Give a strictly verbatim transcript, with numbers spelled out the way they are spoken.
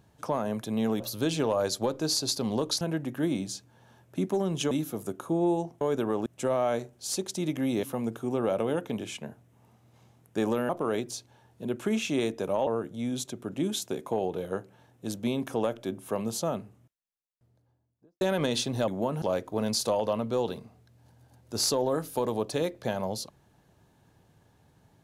Climb to nearly visualize what this system looks one hundred degrees, people enjoy the relief of the cool, enjoy the relief dry sixty degree air from the Coolerado air conditioner. They learn how it operates and appreciate that all air used to produce the cold air is being collected from the sun. This animation helps one like when installed on a building. The solar photovoltaic panels